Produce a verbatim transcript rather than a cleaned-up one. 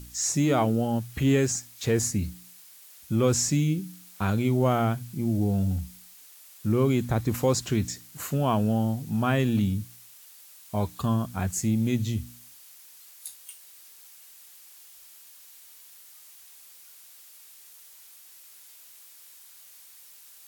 sí àwọn Piers Chelsea lọ sí àríwá ìwọ̀ oòrùn lórí thirty-fourth Street fún àwọn máìlì ọ̀kan àti méjì.